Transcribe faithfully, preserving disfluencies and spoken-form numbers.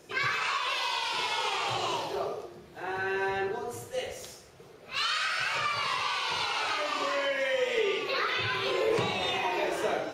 And what's this? Angry! Okay, so